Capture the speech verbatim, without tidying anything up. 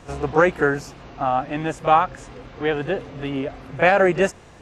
This is the breakers uh, in this box. We have the, the battery disc